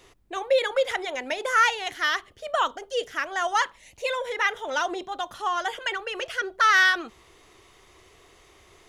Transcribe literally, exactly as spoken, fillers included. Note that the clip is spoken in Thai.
น้องบีน้องบีทำอย่างนั้นไม่ได้ไงคะพี่บอกตั้งกี่ครั้งแล้วว่าที่โรงพยาบาลของเรามีโปรโตคอลแล้วทำไมน้องบีไม่ทำตาม